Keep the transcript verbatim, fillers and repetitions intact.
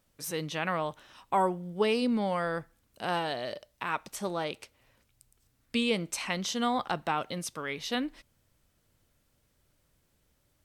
in general are way more uh, apt to like be intentional about inspiration.